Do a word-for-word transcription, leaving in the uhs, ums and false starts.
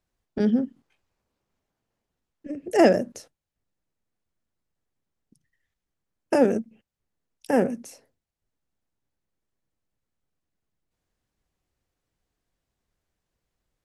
Hı hı. Evet. Evet. Evet.